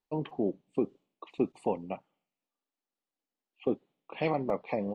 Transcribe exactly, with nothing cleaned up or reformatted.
ต้องถูกฝึกฝึกฝนอะฝึกให้มันแบบแข็ง